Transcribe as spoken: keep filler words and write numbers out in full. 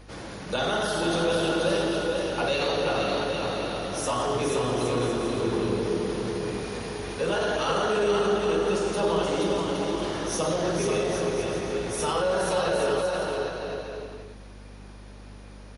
ധന സൂചകങ്ങളുടെ അടയാളങ്ങളാണ് സാമൂഹ്യ സാമൂഹിക. എന്നാൽ ആളുകളിൽ നിന്ന് വ്യത്യസ്തമായി സമൂഹത്തിലെ സാധാരണ